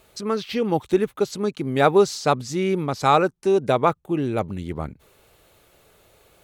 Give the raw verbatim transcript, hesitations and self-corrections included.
اتھ منٛز چھِ مُختٔلِف قٕسمٕک مٮ۪وٕ، سبزی، مصالہٕ تہٕ دوا کُلۍ لَبنہٕ یِوان۔